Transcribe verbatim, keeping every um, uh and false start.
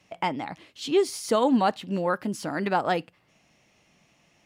end there. She is so much more concerned about, like,